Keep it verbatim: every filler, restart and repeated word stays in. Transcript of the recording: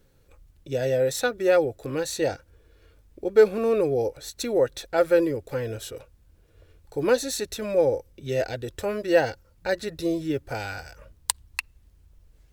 Yayaresabea wɔ Kumasi a wobɛhunu no wɔ Stewart Avenue kwan no so. Kumasi City Mall yɛ adetɔnbea a agye din yie paa.